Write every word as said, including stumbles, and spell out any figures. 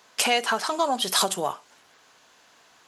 걔 다 상관없이 다 좋아.